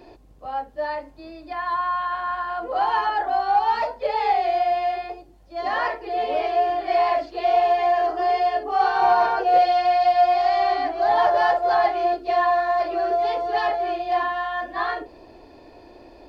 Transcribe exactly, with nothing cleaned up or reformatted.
По-царские вороте, текли речки глубокие, благословите, юси святые нам.